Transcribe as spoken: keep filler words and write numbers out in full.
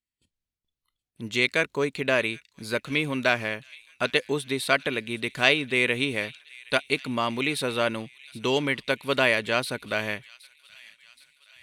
ਜੇਕਰ ਕੋਈ ਖਿਡਾਰੀ ਜ਼ਖਮੀ ਹੁੰਦਾ ਹੈ ਅਤੇ ਉਸ ਦੀ ਸੱਟ ਲੱਗੀ ਦਿਖਾਈ ਦੇ ਰਹੀ ਹੈ, ਤਾਂ ਇੱਕ ਮਾਮੂਲੀ ਸਜ਼ਾ ਨੂੰ ਦੋ ਮਿੰਟ ਤੱਕ ਵਧਾਇਆ ਜਾ ਸਕਦਾ ਹੈ।